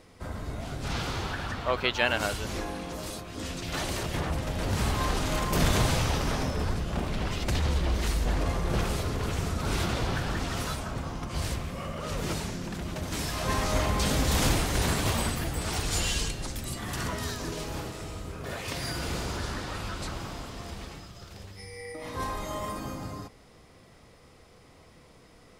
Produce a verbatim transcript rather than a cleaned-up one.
Okay, Janna has it.